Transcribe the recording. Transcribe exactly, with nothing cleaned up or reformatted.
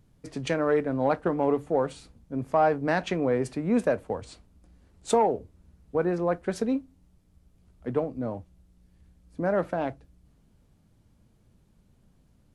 to generate an electromotive force and five matching ways to use that force. So, what is electricity? I don't know. As a matter of fact,